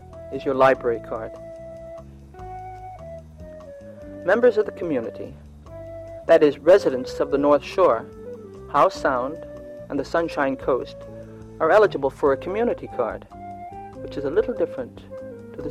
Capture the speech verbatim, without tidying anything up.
is your library card. Members of the community, that is, residents of the North Shore, Howe Sound, and the Sunshine Coast, are eligible for a community card, which is a little different